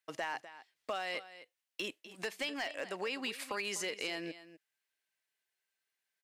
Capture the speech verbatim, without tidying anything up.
of that. But it, the thing that, the way we phrase it in